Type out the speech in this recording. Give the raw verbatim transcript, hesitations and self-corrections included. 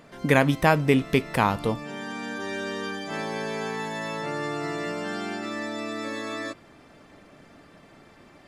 Gravità del peccato.